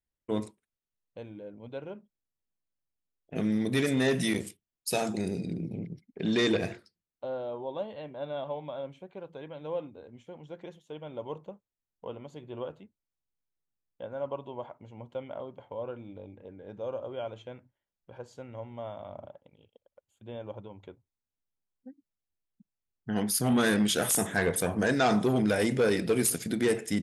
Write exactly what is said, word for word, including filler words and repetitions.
قول. ال- المدرب. مدير النادي، صاحب الليلة. آه والله انا هو انا مش فاكر تقريبا اللي هو ال- مش فاكر مش فاكر اسمه تقريبا لابورتا. هو اللي ماسك دلوقتي. يعني انا برضو بح... مش مهتم قوي بحوار ال... ال... الاداره قوي علشان بحس ان هم يعني في دنيا لوحدهم كده. بس هم مش أحسن حاجة بصراحة، مع إن عندهم لعيبة يقدروا يستفيدوا بيها كتير.